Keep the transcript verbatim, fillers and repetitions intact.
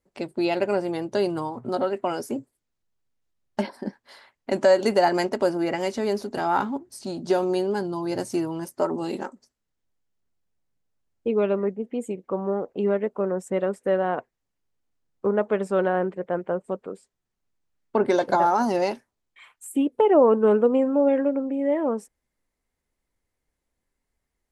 que fui al reconocimiento y no, no lo reconocí. Entonces, literalmente, pues hubieran hecho bien su trabajo si yo misma no hubiera sido un estorbo, digamos. Igual es muy difícil cómo iba a reconocer a usted a una persona entre tantas fotos. Porque la Era- acababa de ver. Sí, pero no es lo mismo verlo en un video.